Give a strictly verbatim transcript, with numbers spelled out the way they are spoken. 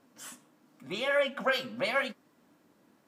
Very great, very